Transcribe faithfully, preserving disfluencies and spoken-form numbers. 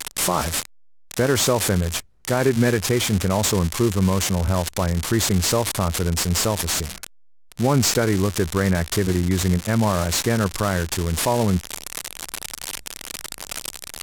five. Better self-image. Guided meditation can also improve emotional health by increasing self-confidence and self-esteem. One study looked at brain activity using an M R I scanner prior to and following